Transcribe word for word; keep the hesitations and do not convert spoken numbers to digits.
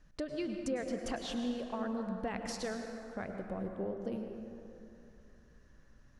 "Don't you dare to touch me, Arnold Baxter!" cried the boy boldly.